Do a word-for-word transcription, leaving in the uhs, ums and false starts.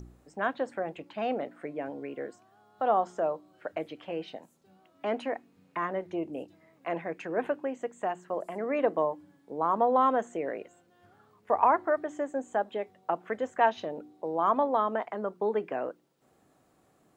It's not just for entertainment for young readers, but also for education. Enter Anna Dewdney and her terrifically successful and readable Llama Llama series. For our purposes and subject up for discussion, Llama Llama and the Bully Goat